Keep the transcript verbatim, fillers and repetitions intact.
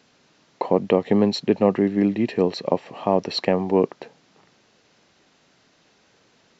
Court documents did not reveal details of how the scam worked.